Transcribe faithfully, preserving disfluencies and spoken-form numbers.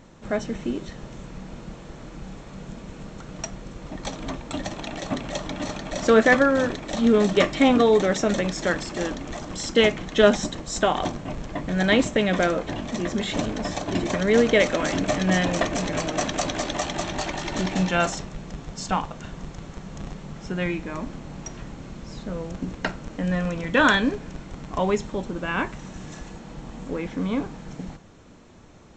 Cross your feet. So if ever you get tangled or something starts to stick, just stop. And the nice thing about these machines is you can really get it going, and then you know, you can just stop. So there you go. So, and then when you're done, always pull to the back, away from you.